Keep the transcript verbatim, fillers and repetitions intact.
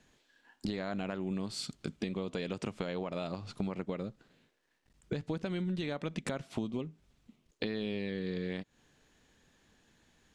Llegué a ganar algunos. Tengo todavía los trofeos ahí guardados, como recuerdo. Después también llegué a practicar fútbol. Eh,